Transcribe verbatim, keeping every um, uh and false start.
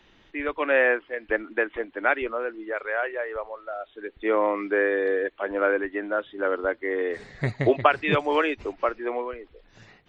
sido con el centen- del centenario, ¿no? Del Villarreal, ya llevamos la selección de española de leyendas y la verdad que un partido muy bonito, un partido muy bonito.